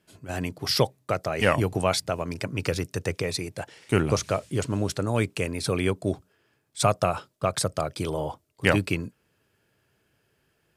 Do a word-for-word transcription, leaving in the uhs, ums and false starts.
vähän niin kuin sokka tai Joo. joku vastaava, mikä, mikä sitten tekee siitä. Kyllä. Koska jos mä muistan oikein, niin se oli joku sata kaksisataa kiloa, kun Joo. tykin